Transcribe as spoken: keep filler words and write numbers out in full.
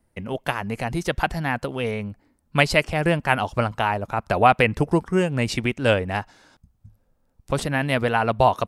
เห็นโอกาสในการที่จะพัฒนาตัวเองไม่ใช่แค่เรื่องการออกกำลังกายหรอกครับแต่ว่าเป็นทุกๆเรื่องในชีวิตเลยนะเพราะฉะนั้นเนี่ยเวลาเราบอกกับ